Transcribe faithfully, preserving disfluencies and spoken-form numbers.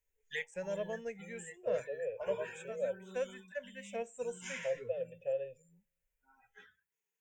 Sen arabanla gidiyorsun da arabanı şarj edip şarj edeceğim, bir de şarj sırası bekliyor. Bir tane